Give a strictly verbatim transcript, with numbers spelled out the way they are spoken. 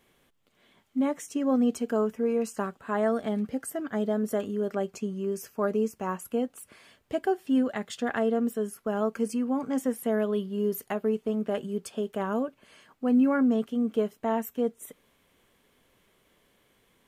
Next, you will need to go through your stockpile and pick some items that you would like to use for these baskets. Pick a few extra items as well, because you won't necessarily use everything that you take out. When you are making gift baskets,